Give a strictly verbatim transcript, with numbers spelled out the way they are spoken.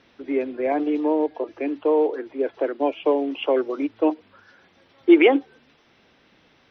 bien de ánimo, contento, el día está hermoso, un sol bonito y bien.